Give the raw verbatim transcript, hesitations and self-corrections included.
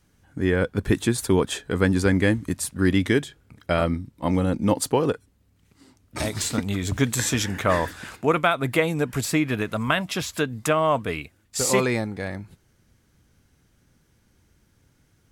the uh, the pictures to watch Avengers Endgame. It's really good. Um, I'm going to not spoil it. Excellent news. A good decision, Carl. What about the game that preceded it, the Manchester Derby? The C- Ollie Endgame.